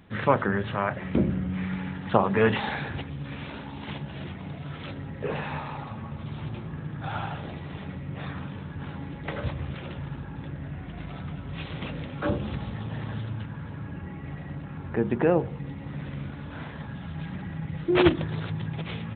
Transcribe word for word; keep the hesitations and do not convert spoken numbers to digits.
Fucker is hot. It's all good. Good to go.